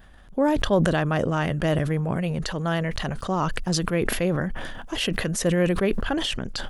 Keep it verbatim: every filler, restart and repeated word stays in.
Were I told that I might lie in bed every morning until nine or ten o'clock as a great favor, I should consider it a great punishment.